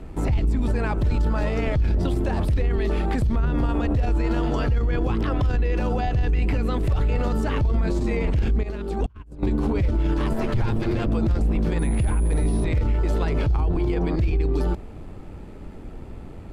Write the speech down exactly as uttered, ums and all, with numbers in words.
Tattoos and I bleach my hair, so stop staring, cause my mama doesn't. I'm wondering why I'm under the weather, because I'm fucking on top of my shit. Man, I'm too awesome to quit. I sit coughing up a lung, sleeping and coughing and shit. It's like all we ever needed was